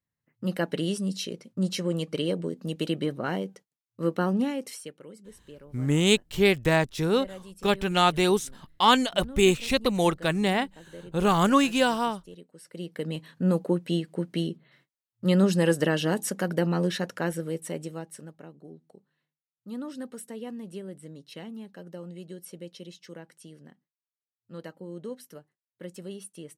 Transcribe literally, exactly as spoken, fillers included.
Не капризничает, ничего не требует, не перебивает, выполняет все просьбы с первого. में खेढै च घटना दे उस अनअपेक्षित मोड़ कन्नै रान होई गया हा. С криками «Ну купи, купи». Не нужно раздражаться, когда малыш отказывается одеваться на прогулку. Не нужно постоянно делать замечания, когда он ведет себя чересчур активно. Но такое удобство противоестественно.